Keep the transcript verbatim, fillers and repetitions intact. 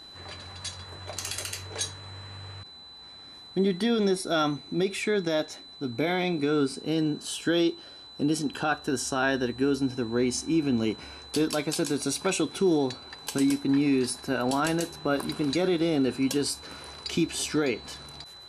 When you're doing this, um, make sure that the bearing goes in straight and isn't cocked to the side, that it goes into the race evenly. There, like I said, there's a special tool that you can use to align it, but you can get it in if you just keep straight.